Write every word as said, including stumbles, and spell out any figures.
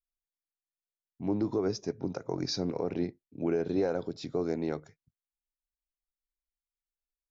Munduko beste puntako gizon horri gure herria erakutsiko genioke.